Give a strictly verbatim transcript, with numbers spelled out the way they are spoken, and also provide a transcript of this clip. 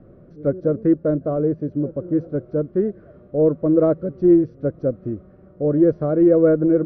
structure थी, पैंतालीस इसमें पक्की स्ट्रक्चर थी और पंद्रह कच्ची स्ट्रक्चर थी और ये सारी अवैध निर्माण